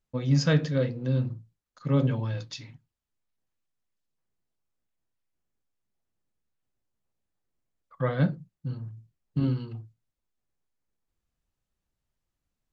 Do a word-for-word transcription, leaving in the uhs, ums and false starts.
뭐 인사이트가 있는 그런 영화였지. 그래? 음, 음,